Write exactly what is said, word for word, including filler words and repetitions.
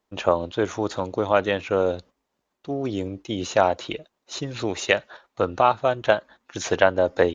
新城最初曾规划建设都营地下铁新宿线本八幡站至此站的北